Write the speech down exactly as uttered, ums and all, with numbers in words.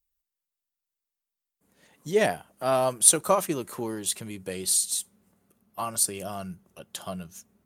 Yeah. Um, so coffee liqueurs can be based honestly on a ton of